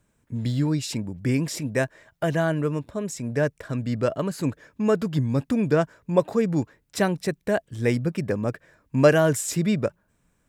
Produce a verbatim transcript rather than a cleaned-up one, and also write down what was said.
ꯃꯤꯑꯣꯏꯁꯤꯡꯕꯨ ꯕꯦꯡꯛꯁꯤꯡꯗ ꯑꯔꯥꯟꯕ ꯃꯐꯝꯁꯤꯡꯗ ꯊꯝꯕꯤꯕ ꯑꯃꯁꯨꯡ ꯃꯗꯨꯒꯤ ꯃꯇꯨꯡꯗ ꯃꯈꯣꯏꯕꯨ ꯆꯥꯡꯆꯠꯇ ꯂꯩꯕꯒꯤꯗꯃꯛ ꯃꯔꯥꯜ ꯁꯤꯕꯤꯕ